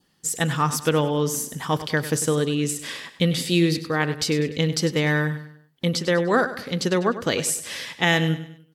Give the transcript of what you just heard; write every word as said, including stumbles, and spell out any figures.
and hospitals and healthcare facilities infuse gratitude into their into their work, into their workplace. And